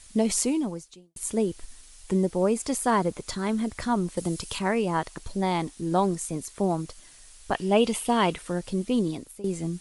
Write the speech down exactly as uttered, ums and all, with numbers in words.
No sooner was Jean asleep than the boys decided the time had come for them to carry out a plan long since formed, but laid aside for a convenient season.